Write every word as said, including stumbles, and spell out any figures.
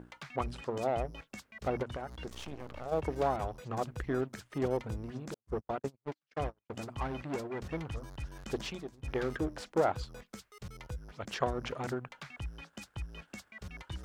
once for all, by the fact that she had all the while not appeared to feel the need of rebutting his charge of an idea within her that she didn't dare to express, a charge uttered